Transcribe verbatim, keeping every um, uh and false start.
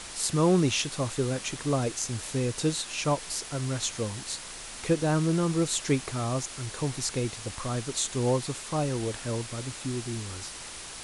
Smolny shut off electric lights in theatres, shops and restaurants, cut down the number of streetcars and confiscated the private stores of firewood held by the fuel dealers.